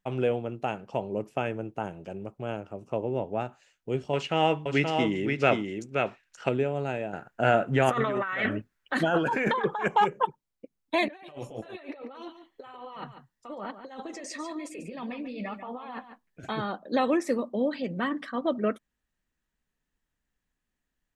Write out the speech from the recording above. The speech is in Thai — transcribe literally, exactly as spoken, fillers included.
ความเร็วมันต่างของรถไฟมันต่างกันมาก ๆ ครับ เขาก็บอกว่า อุ๊ย เขาชอบเขาวิชอบถีวิแบบ ถีแบบ เขาเรียกว่าอะไรอะ เอ่อ ย้อสนโลยุคไลแบบฟ์ นั่นเลย เห็นไหม โอ้โฮ ก็เหมือนกับว่าเราอะ เขาบอกว่าเราก็จะชอบในสิ่งที่เราไม่มีเนาะ เพราะว่า เอ่อ เราก็รู้สึกว่า โอ้ เห็นบ้านเขาแบบรถ